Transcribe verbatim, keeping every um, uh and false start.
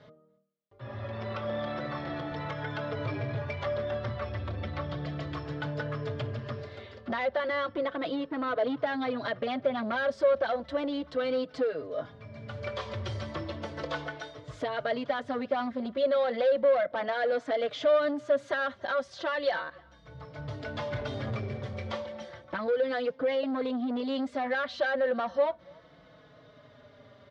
Narito na ang pinakamainit na mga balita ngayong twenty ng Marso taong twenty twenty-two. Sa balita sa wikang Filipino, Labor panalo sa eleksyon sa South Australia. Pangulo ng Ukraine muling hiniling sa Russia na lumahok